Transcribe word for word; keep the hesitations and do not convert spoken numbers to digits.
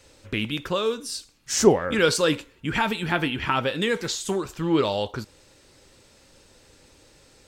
baby clothes. Sure. You know, it's like, you have it, you have it, you have it, and then you have to sort through it all, because